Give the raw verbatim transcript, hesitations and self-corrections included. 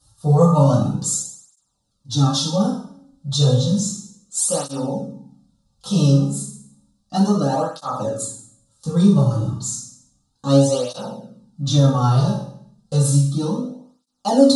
four volumes: Joshua, Judges, Samuel, Kings, and the latter prophets, three volumes: Isaiah, Jeremiah, Ezekiel, and the